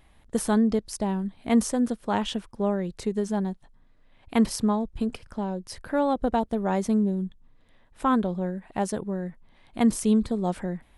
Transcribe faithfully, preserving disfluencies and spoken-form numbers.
The sun dips down and sends a flash of glory to the zenith, and small pink clouds curl up about the rising moon, fondle her, as it were, and seem to love her.